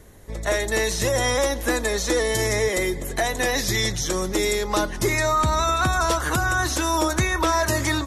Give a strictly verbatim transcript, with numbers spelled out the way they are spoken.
انا جيت انا جيت انا جيت جوني مار يا خا جوني مار